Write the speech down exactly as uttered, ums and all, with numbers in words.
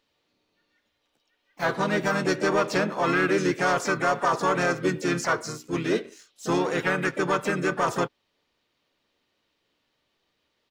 এখন এখানে দেখতে পাচ্ছেন অলরেডি লেখা আছে the password has been changed successfully. So এখানে দেখতে পাচ্ছেন যে পাসওয়ার্ড